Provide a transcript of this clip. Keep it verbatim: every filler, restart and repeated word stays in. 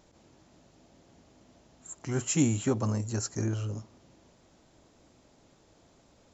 выключи ебаный детский режим